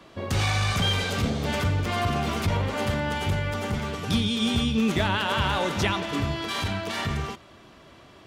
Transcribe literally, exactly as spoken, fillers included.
銀河をジャンプ